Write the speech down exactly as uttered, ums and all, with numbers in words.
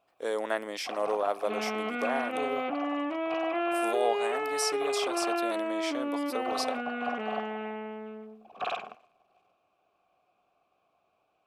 اون انیمیشن ها رو اولش میدیدن، واقعا یه سری از شخصیت انیمیشن به خاطر وسعت